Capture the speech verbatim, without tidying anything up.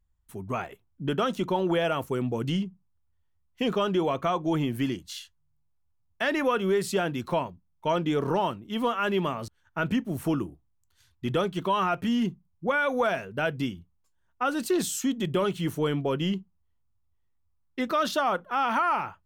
for dry. The donkey come wear am for him body. He come dey waka go him village. Anybody wey see am dey come, come dey run, even animals and people follow. The donkey come happy well well that day. As the thing sweet the donkey for him body, he come shout, "Aha!